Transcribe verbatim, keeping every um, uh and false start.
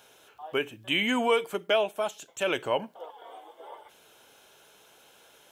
But do you work for Belfast Telecom?